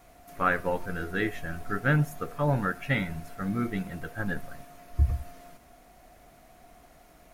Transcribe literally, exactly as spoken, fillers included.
Bivolcanization prevents the polymer chains from moving independently.